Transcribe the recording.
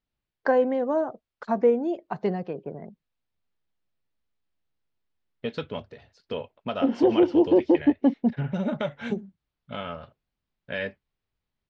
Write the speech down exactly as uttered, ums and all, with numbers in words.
かいめは壁に当てなきゃいけない。いや、ちょっと待って。ちょっと、まだそこまで想像できてない。うん。えーっ